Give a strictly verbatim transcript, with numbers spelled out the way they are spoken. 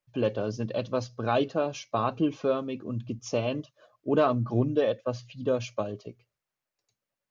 Die Blätter sind etwas breiter, spatelförmig und gezähnt oder am Grunde etwas fiederspaltig.